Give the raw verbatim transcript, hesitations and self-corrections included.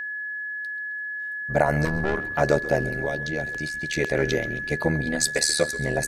Brandenburg adotta linguaggi artistici eterogenei che combina spesso nella